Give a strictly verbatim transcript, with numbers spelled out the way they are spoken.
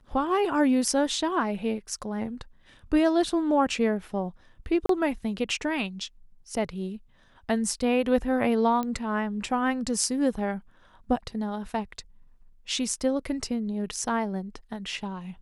"Why are you so shy?" he exclaimed. "Be a little more cheerful. People may think it strange," said he, and stayed with her a long time, trying to soothe her, but to no effect. She still continued silent and shy.